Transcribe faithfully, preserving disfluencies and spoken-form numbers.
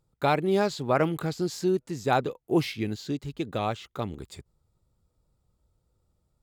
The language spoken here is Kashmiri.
کارنیہَس ورم کھسنہٕ سۭتۍ تہٕ زِیٛادٕ اوٚش یِنہٕ سۭتۍ ہٮ۪کہِ گاش کم گٔژھِتھ۔